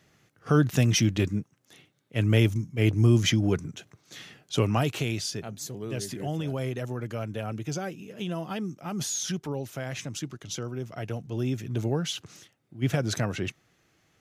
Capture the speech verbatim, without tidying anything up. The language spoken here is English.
heard things you didn't, and may have made moves you wouldn't. So in my case, it, Absolutely that's the only that. way it ever would have gone down, because I, you know, I'm I'm super old fashioned. I'm super conservative. I don't believe in divorce. We've had this conversation